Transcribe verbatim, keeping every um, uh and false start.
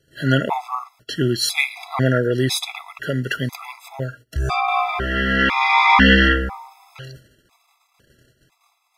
and then over to C. When I released it, it would come between three and four.